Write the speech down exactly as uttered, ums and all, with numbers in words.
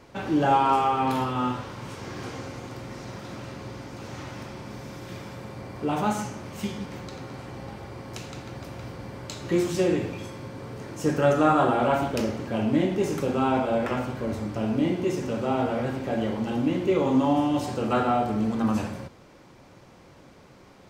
La, la fase, sí. ¿Qué sucede? Se traslada la gráfica verticalmente, se traslada la gráfica horizontalmente, se traslada la gráfica diagonalmente o no se traslada de ninguna manera.